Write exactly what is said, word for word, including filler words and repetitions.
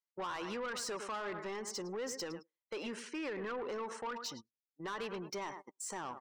Why, you are so far advanced in wisdom that you fear no ill fortune, not even death itself.